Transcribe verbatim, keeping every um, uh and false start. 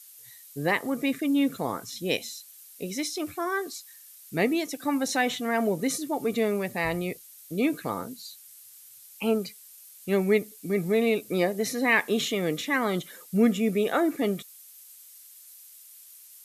That would be for new clients, yes. Existing clients, maybe it's a conversation around, well, this is what we're doing with our new new clients. And, you know, we'd, we'd really, you know, this is our issue and challenge. Would you be open